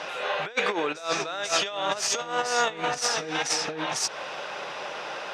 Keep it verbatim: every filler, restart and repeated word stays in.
بگو لبک یا حسین.